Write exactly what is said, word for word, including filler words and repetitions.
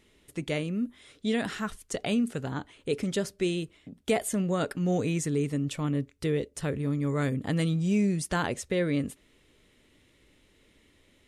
the game. You don't have to aim for that. It can just be get some work more easily than trying to do it totally on your own, and then use that experience.